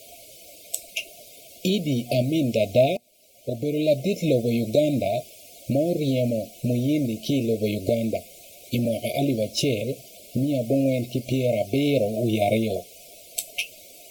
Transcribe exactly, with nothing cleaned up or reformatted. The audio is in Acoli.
Idi Amin Dada obedo ladit lobo Uganda ma oriemo muyindi ki lobo Uganda i mwaka alip acel mia abongwen ki pyera abiro wi aryo.